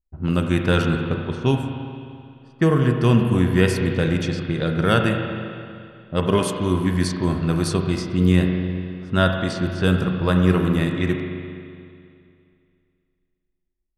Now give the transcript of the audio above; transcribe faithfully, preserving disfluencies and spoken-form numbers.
многоэтажных корпусов стерли тонкую вязь металлической ограды, оброскую вывеску на высокой стене с надписью «Центр планирования и реп...